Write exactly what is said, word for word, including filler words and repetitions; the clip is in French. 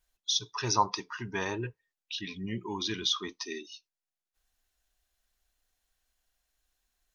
se présentait plus belle qu'il n'eût osé le souhaiter.